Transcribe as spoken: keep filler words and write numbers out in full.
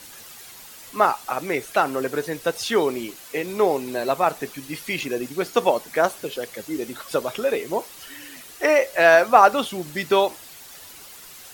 ma a me stanno le presentazioni e non la parte più difficile di questo podcast, cioè capire di cosa parleremo, e eh, vado subito